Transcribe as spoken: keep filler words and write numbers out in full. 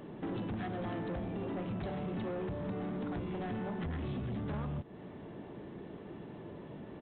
analyze it, if I can just enjoy, can't even add more.